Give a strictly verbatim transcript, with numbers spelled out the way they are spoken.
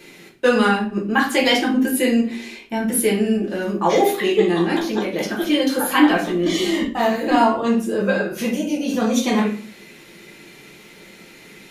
Immer. Macht's ja gleich noch ein bisschen, ja, ein bisschen ähm, aufregender, ne? Klingt ja gleich noch viel interessanter, finde ich. Äh, genau. Und äh, für die, die dich noch nicht kennen,